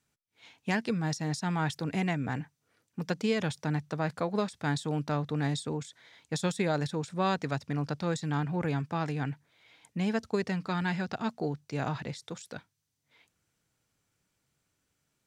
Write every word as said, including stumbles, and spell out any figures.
Jälkimmäiseen samaistun enemmän, mutta tiedostan, että vaikka ulospäin suuntautuneisuus ja sosiaalisuus vaativat minulta toisinaan hurjan paljon, ne eivät kuitenkaan aiheuta akuuttia ahdistusta.